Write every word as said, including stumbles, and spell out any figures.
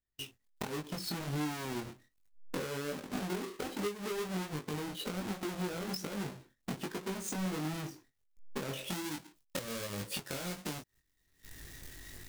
Aí que surgiu é, a parte da vida mesmo, quando a gente está intermediando, sabe? E fica pensando nisso. Eu acho que é, ficar